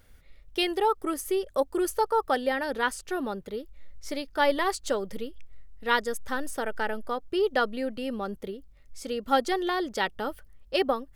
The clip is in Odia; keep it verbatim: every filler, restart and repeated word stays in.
କେନ୍ଦ୍ର କୃଷି ଓ କୃଷକ କଲ୍ୟାଣ ରାଷ୍ଟ୍ରମନ୍ତ୍ରୀ ଶ୍ରୀ କୈଲାଶ ଚୌଧୁରୀ, ରାଜସ୍ଥାନ ସରକାରଙ୍କ ପିଡବ୍ଲ୍ୟୁଡି ମନ୍ତ୍ରୀ ଶ୍ରୀ ଭଜନଲାଲ ଜାଟଭ ଏବଂ